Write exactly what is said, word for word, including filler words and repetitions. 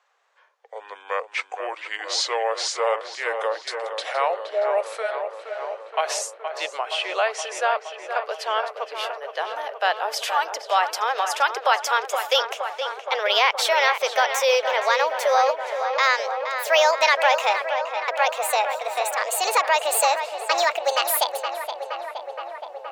on the match court here, so I started yeah, going to the towel more often. I s- did my shoelaces up a couple of times, probably shouldn't have done that, but I was trying to buy time. I was trying to buy time to think and react. Sure enough, it got to, you know, one all, two all, um, three all, then I broke her. I broke her serve for the first time. As soon as I broke her serve, I knew I could win that set.